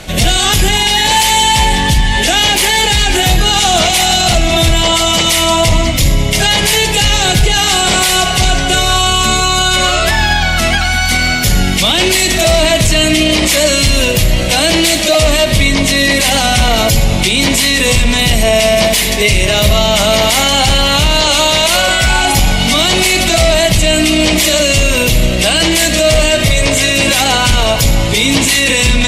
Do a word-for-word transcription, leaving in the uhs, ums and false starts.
तेरा वास मन तो है चंचल, तन तो है पिंजरा, पिंजरे में